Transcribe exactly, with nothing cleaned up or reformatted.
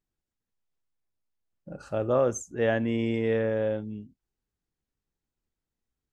خلاص يعني. آم،